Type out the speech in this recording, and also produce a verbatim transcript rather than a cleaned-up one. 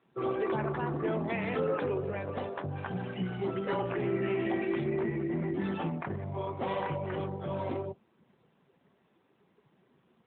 You gotta clap your hands to the rest. Move your feet. People go, go.